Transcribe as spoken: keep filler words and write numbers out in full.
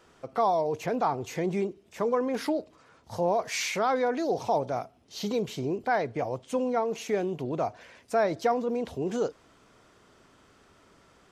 告全党全军全国人民书和十二月六号的习近平代表中央宣读的在江泽民同志